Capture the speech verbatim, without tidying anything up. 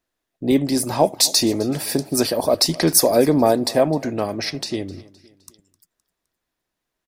Neben diesen Hauptthemen finden sich auch Artikel zu allgemeinen thermodynamischen Themen.